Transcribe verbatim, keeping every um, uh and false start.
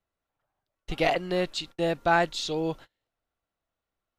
to getting the the badge. So